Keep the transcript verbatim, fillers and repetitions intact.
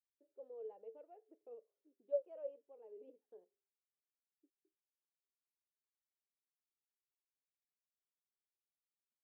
es como la mejor vez, pero yo quiero ir por la bebida.